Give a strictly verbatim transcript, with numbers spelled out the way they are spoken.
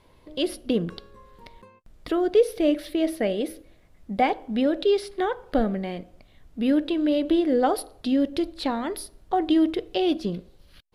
is dimmed. Through this, Shakespeare says that beauty is not permanent. Beauty may be lost due to chance or due to aging.